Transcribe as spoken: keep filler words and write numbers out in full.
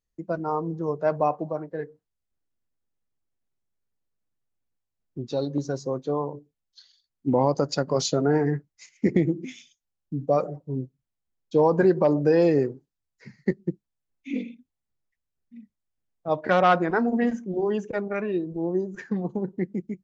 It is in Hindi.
किसी का नाम जो होता है बापू बन के। जल्दी से सोचो। बहुत अच्छा क्वेश्चन है। ब- चौधरी बलदेव। आपका हरा दिया ना मूवीज मूवीज के अंदर ही मूवीज।